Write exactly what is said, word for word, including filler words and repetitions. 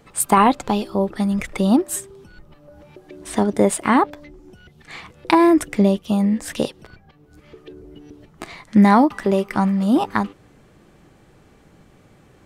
Start by opening Themes, so this app, and click in Skip. Now click on Me at